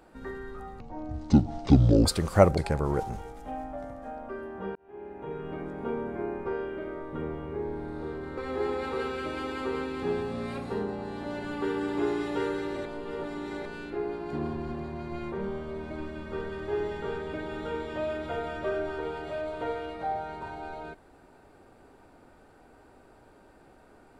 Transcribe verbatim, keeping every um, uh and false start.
The, the most incredible book ever written.